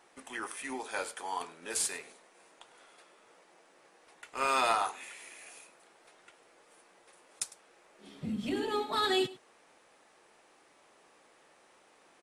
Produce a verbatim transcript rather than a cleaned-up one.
Nuclear fuel has gone missing. Uh, you don't want to